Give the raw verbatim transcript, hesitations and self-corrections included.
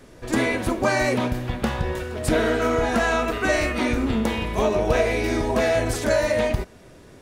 Dreams away, turn around and blame you for the way you went astray.